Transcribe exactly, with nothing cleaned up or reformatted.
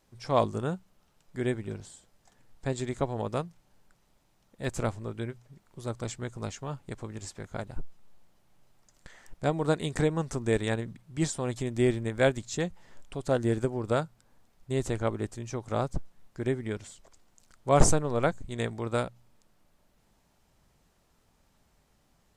çoğaldığını görebiliyoruz. Pencereyi kapamadan etrafında dönüp uzaklaşma yakınlaşma yapabiliriz pekala. Ben buradan incremental değeri, yani bir sonrakinin değerini verdikçe total değeri de burada neye tekabül ettiğini çok rahat görebiliyoruz. Varsayım olarak yine burada